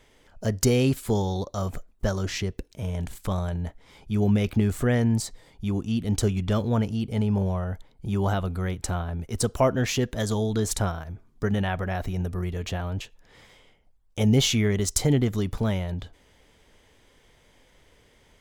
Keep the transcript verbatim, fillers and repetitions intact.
A day full of fellowship and fun. You will make new friends. You will eat until you don't want to eat anymore. You will have a great time. It's a partnership as old as time. Brendan Abernathy and the Burrito Challenge. And this year it is tentatively planned